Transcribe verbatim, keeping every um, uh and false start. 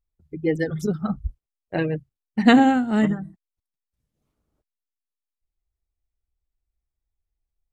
Gezer o zaman. Evet. Aynen.